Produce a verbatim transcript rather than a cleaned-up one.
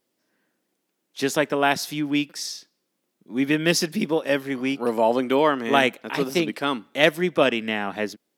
Just like the last few weeks, we've been missing people every week. Revolving door, man. Like, That's what I this think has become. Everybody now has